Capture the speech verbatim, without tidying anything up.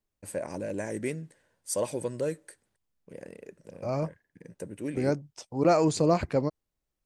ف- على لاعبين صلاح وفان دايك. يعني اه انت, انت بتقول ايه؟ بجد، ولا وصلاح كمان.